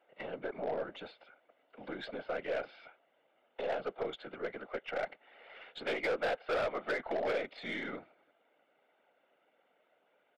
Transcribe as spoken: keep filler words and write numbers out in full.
and a bit more just looseness, I guess, as opposed to the regular click track. So there you go. That's um, a very cool way to